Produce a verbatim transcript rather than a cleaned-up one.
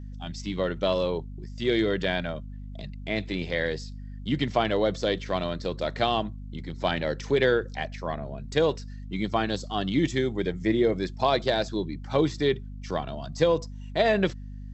I'm Steve Artabello with Theo Giordano and Anthony Harris. You can find our website, Toronto on Tilt dot com. You can find our Twitter at Toronto on Tilt. You can find us on YouTube where the video of this podcast will be posted, Toronto on Tilt. And